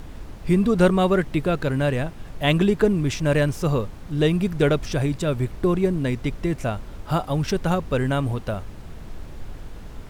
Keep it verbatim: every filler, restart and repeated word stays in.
हिंदू धर्मावर टीका करणाऱ्या अँग्लिकन मिशनऱ्यांसह लैंगिक दडपशाहीच्या व्हिक्टोरियन नैतिकतेचा हा अंशतः परिणाम होता.